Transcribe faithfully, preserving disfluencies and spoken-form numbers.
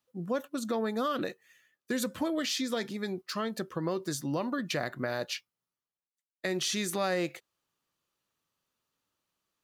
what was going on? There's a point where she's like even trying to promote this lumberjack match. And she's like,